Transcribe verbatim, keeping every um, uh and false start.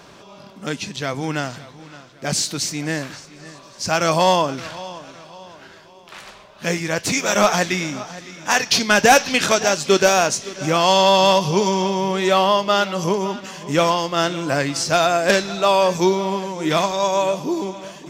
اونایی که جوونن، دست و سینه، سر حال، غیرتی برا علی. هر کی مدد میخواد از دو دست، یا هو یا من هو یا من لیس الا هو، یا هو